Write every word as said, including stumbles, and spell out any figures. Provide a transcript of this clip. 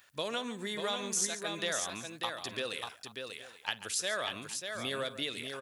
Bonum rerum secondarum optibilia, adversarum mirabilia.